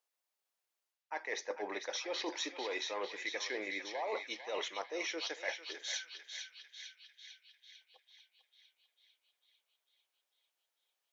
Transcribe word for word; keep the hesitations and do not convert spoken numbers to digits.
Aquesta publicació substitueix la notificació individual i té els mateixos efectes.